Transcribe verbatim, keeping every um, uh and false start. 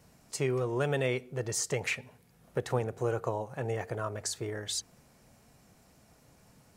to eliminate the distinction between the political and the economic spheres.